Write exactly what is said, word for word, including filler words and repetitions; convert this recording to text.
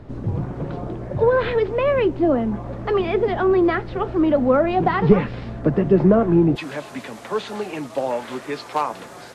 Well, I was married to him. I mean, isn't it only natural for me to worry about it? Yes, but that does not mean that you have to become personally involved with his problems.